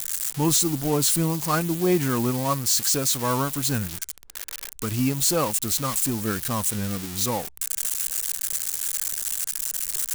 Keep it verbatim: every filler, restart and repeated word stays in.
Most of the boys feel inclined to wager a little on the success of our representative, but he himself does not feel very confident of the result.